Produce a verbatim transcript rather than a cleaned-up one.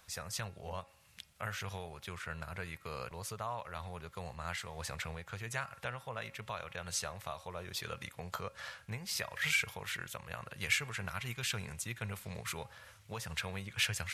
想像我二时候就是拿着一个螺丝刀，然后我就跟我妈说我想成为科学家，但是后来一直抱有这样的想法，后来又学了理工科。您小的时候是怎么样的？也是不是拿着一个摄影机跟着父母说我想成为一个摄像师？